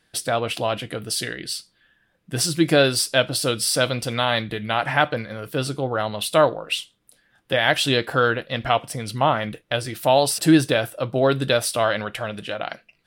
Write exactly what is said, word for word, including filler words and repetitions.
established logic of the series. This is because episodes seven to nine did not happen in the physical realm of Star Wars. They actually occurred in Palpatine's mind as he falls to his death aboard the Death Star in Return of the Jedi.